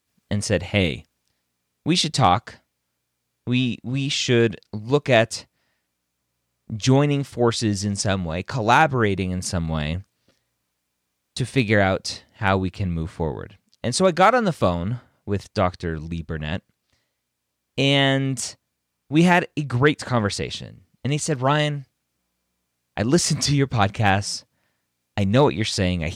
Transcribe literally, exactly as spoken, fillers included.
and said, hey, we should talk. We we should look at joining forces in some way, collaborating in some way to figure out how we can move forward. And so I got on the phone with Doctor Lee Burnett, and we had a great conversation. And he said, Ryan, I listened to your podcast. I know what you're saying. I